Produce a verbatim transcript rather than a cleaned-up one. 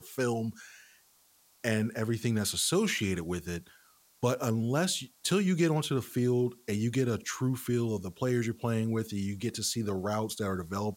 film and everything that's associated with it. But unless, till you get onto the field and you get a true feel of the players you're playing with, and you get to see the routes that are developed